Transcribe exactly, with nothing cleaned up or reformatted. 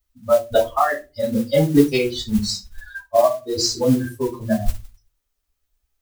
but the heart and the implications of this wonderful command.